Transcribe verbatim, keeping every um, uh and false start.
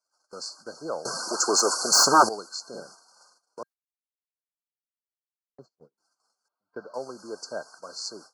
the, the hill, which was of considerable extent, could only be attacked by sea.